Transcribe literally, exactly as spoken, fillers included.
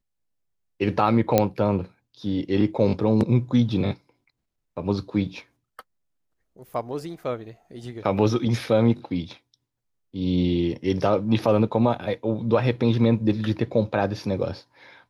ele tava me contando que ele comprou um, um Kwid, né? O famoso Kwid. O famoso e infame, né? Aí diga. O famoso infame Kwid. E ele tava me falando como a, o, do arrependimento dele de ter comprado esse negócio.